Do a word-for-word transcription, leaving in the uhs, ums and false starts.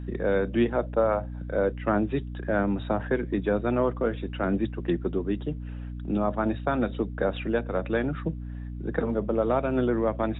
دوی حتی ترانزیت مسافر اجازه نه ورکول چې ترانزیت وکړي په دوبۍ کې. نو افغانستان نه څوک استرالیا ته راتلی نشو ځکه موږ بله لاره نه لرو. افغانستان